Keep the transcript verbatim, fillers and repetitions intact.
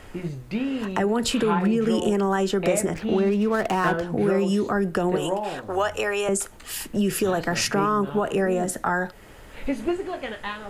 I want you to really analyze your business, where you are at, where you are going, what areas you feel like are strong, what areas are... It's basically like an